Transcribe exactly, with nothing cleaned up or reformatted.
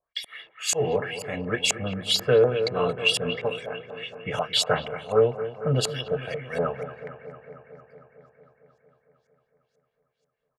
Fourth, Enrichment's third largest employer, behind Standard Oil and the Circle K Railway.